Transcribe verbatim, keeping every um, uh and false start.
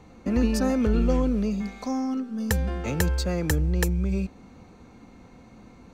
Anytime you're lonely, call me. Anytime you need me.